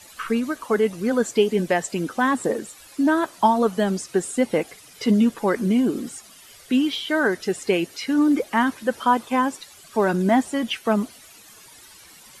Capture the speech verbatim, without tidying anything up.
pre-recorded real estate investing classes, not all of them specific to Newport News. Be sure to stay tuned after the podcast for a message from